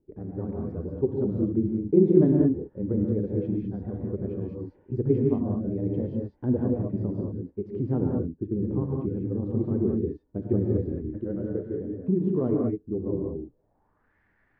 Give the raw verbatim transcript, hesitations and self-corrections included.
And likewise, I want to talk to someone who's been instrumental in bringing together patients and healthcare professionals. He's a patient partner in the N H S and a healthcare consultant. It's Keith Allen, who's been in the part of G H for the last twenty-five years. Thanks for joining us today. Thank you very much. Can you describe your role?